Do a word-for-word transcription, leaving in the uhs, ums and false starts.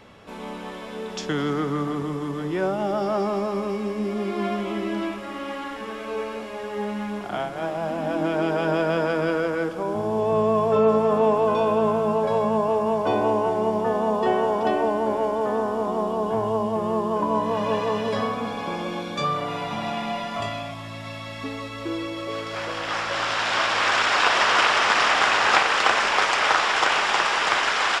Too young at all.